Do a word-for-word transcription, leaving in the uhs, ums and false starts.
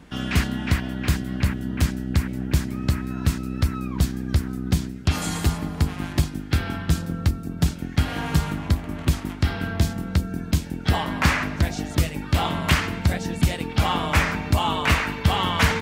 Pressure's getting bomb. Pressure's getting bomb.